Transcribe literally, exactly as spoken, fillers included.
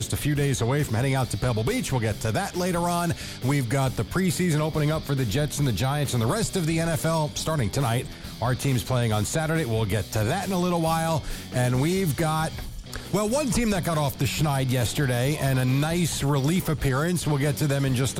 Just a few days away from heading out to Pebble Beach. We'll get to that later on. We've got the preseason opening up for the Jets and the Giants and the rest of the N F L starting tonight. Our team's playing on Saturday. We'll get to that in a little while. And we've got, well, one team that got off the schneid yesterday and a nice relief appearance. We'll get to them in just